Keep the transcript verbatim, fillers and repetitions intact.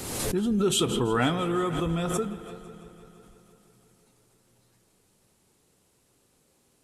Isn't this a parameter of the method?